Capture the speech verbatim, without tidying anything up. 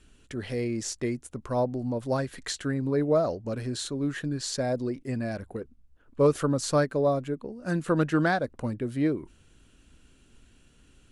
Doctor Hayes states the problem of life extremely well, but his solution is sadly inadequate, both from a psychological and from a dramatic point of view.